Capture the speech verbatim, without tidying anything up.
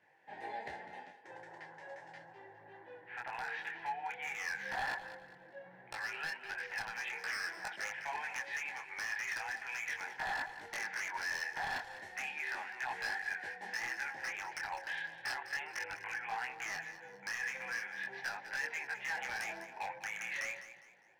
For the last four years, the relentless television crew has been following a team of Merseyside policemen everywhere. These are not actors, they're the real cops. How thin can the blue line get? Mersey Blues starts thirteenth of January on B B C.